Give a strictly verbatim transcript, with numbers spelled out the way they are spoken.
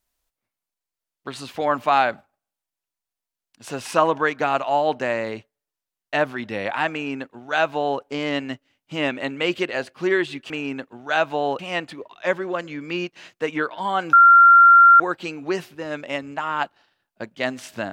Verses four and five. It says, celebrate God all day, every day. I mean, revel in Him, and make it as clear as you can. I mean, revel and to everyone you meet that you're on working with them and not against them.